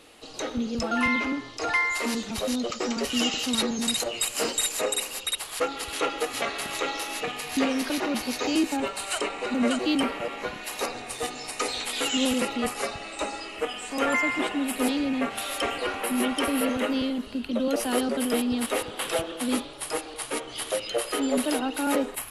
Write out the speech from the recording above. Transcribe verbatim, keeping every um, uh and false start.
Maybe one minute. I'm talking about ये uncle को देखते ही था बंदूकी वो होती है और ऐसा कुछ मुझे तो नहीं लेना है मेरे को कोई जरूरत नहीं है क्योंकि डोर सारे ओपन रहेंगे अब अभी ये अंकल आ कहाँ है